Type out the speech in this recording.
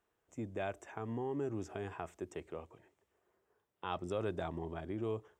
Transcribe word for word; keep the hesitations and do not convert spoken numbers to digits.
در تمام روزهای هفته تکرار کنید. ابزار دماوری رو